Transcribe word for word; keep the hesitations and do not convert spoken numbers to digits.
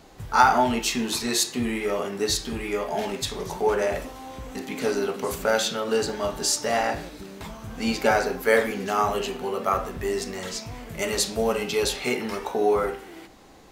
I only choose this studio and this studio only to record at is because of the professionalism of the staff. These guys are very knowledgeable about the business, and it's more than just hit and record.